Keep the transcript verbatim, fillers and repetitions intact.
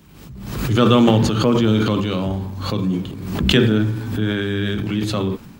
Wiadomo, o co chodzi, chodzi o chodniki. Kiedy yy, ulica